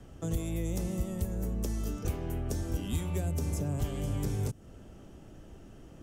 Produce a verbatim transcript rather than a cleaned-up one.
money in, you got the time.